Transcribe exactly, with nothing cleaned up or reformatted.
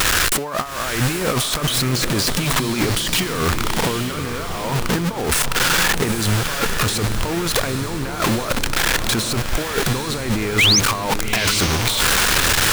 For our idea of substance is equally obscure, or none at all, in both. It is but a supposed I know not what, to support those ideas we call accidents.